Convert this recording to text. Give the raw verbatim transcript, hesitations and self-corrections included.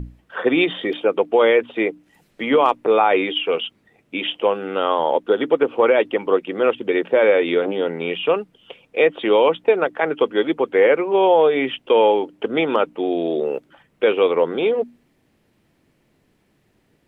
χρήσης, να το πω έτσι, πιο απλά ίσως, στον οποιοδήποτε φορέα και προκειμένου στην περιφέρεια Ιωνίων Νήσων, έτσι ώστε να κάνει το οποιοδήποτε έργο στο τμήμα του πεζοδρομίου